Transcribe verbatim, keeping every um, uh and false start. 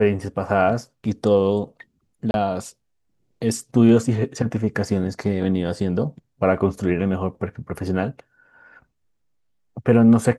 experiencias pasadas y todos los estudios y certificaciones que he venido haciendo para construir el mejor perfil profesional. Pero no sé